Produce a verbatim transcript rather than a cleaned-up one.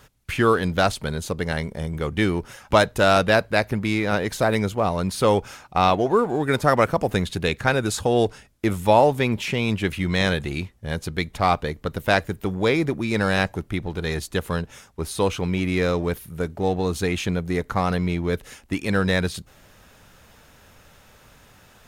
pure investment and something I can go do, but uh, that that can be uh, exciting as well. And so, uh, well, we're we're going to talk about a couple things today. Kind of this whole evolving change of humanity. That's a big topic, but the fact that the way that we interact with people today is different with social media, with the globalization of the economy, with the internet. Is